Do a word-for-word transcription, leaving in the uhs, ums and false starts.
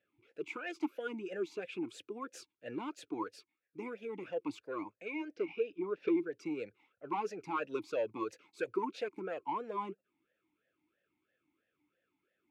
that tries to find the intersection of sports and not sports. They're here to help us grow and to hate your favorite team. A rising tide lifts all boats, so go check them out online.